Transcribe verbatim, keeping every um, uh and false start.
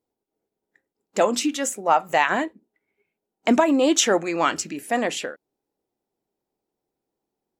Don't you just love that? And by nature, we want to be finishers.